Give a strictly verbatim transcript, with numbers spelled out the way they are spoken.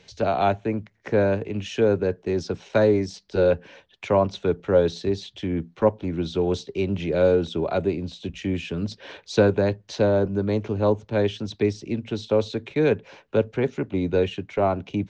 I think, uh, ensure that there's a phased uh, transfer process to properly resourced N G Os or other institutions so that uh, the mental health patients' best interests are secured. But preferably, they should try and keep